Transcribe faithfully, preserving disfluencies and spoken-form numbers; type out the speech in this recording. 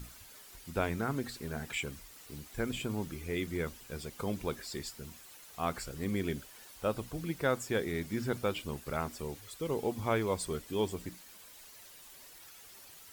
Dynamics in action, intentional behavior as a complex system. Ak sa nemýlim, táto publikácia je dizertačnou prácou, s ktorou obhájila svoje filozofické